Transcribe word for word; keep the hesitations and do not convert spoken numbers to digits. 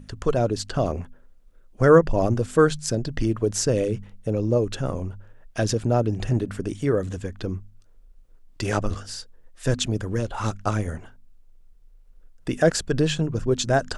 to put out his tongue, whereupon the first centipede would say, in a low tone, as if not intended for the ear of the victim, "Diabolus, fetch me the red-hot iron." The expedition with which that